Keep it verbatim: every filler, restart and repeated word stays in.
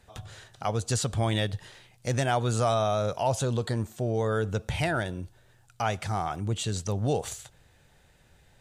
I was disappointed. And then I was uh, also looking for the Perrin icon, which is the wolf.